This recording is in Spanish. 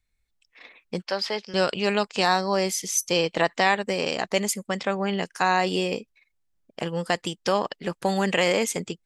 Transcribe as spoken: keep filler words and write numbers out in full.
Entonces, lo- yo lo que hago es este, tratar de, apenas encuentro algo en la calle, algún gatito, los pongo en redes, en TikTok